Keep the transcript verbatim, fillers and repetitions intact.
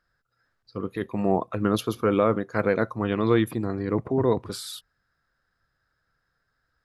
Solo que como, al menos pues por el lado de mi carrera, como yo no soy financiero puro, pues